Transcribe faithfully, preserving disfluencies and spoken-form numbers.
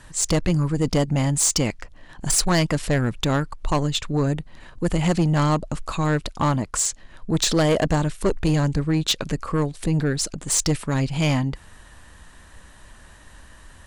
stepping over the dead man's stick, a swank affair of dark, polished wood, with a heavy knob of carved onyx, which lay about a foot beyond the reach of the curled fingers of the stiff right hand.